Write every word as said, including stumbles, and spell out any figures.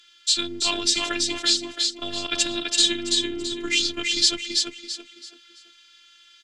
policy frameworks uh, attendant to, to the piece of piece of piece of piece of